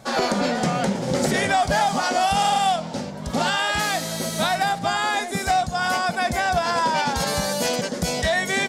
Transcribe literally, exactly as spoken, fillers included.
Se não deu valor, vai, vai na paz e não volta jamais. Quem me